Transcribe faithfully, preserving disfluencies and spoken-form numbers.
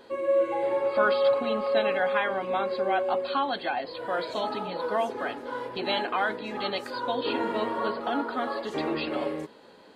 First, Queens Senator Hiram Montserrat apologized for assaulting his girlfriend. He then argued an expulsion vote was unconstitutional.